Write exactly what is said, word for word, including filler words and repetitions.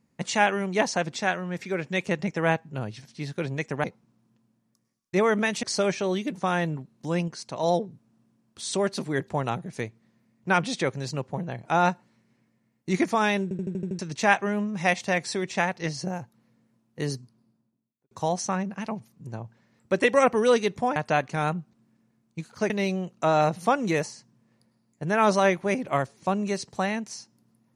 A chat room. Yes, I have a chat room. If you go to Nick at Nick the Rat, no, you just go to Nick the Rat. They were mentioning social. You can find links to all sorts of weird pornography. No, I'm just joking. There's no porn there. Uh, you can find to the chat room. Hashtag sewer chat is uh, is call sign. I don't know, but they brought up a really good point at dot com. You can click on uh, fungus, and then I was like, wait, are fungus plants?